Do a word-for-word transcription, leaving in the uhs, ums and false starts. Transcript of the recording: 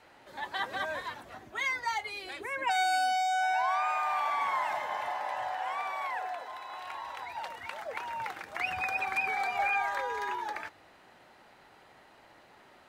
We're ready! We're ready!